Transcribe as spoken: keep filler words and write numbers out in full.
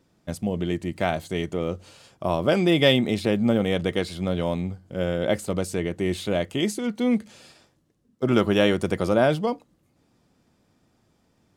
Mobility Kft-től a vendégeim, és egy nagyon érdekes és nagyon uh, extra beszélgetésre készültünk. Örülök, hogy eljöttetek az adásba.